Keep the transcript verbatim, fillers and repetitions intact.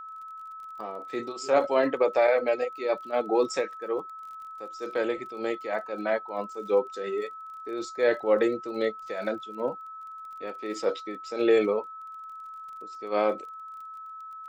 हाँ, फिर दूसरा पॉइंट बताया मैंने कि अपना गोल सेट करो। सबसे पहले कि तुम्हें क्या करना है, कौन-सा जॉब चाहिए, फिर उसके अकॉर्डिंग तुम एक चैनल चुनो या फिर सब्सक्रिप्शन ले लो। उसके बाद